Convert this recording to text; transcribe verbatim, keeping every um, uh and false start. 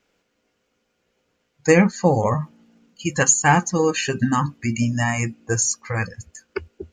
Therefore, Kitasato should not be denied this credit.